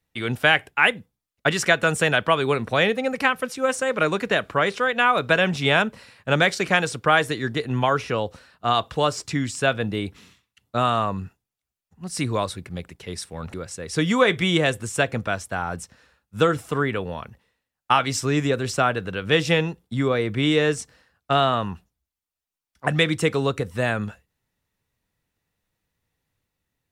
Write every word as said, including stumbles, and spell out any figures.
you. In fact, I I just got done saying I probably wouldn't play anything in the Conference U S A, but I look at that price right now at BetMGM, and I'm actually kind of surprised that you're getting Marshall uh, plus two seventy. Um, let's see who else we can make the case for in U S A. So U A B has the second best odds. They're three to one. Obviously, the other side of the division, U A B is. Um, I'd maybe take a look at them.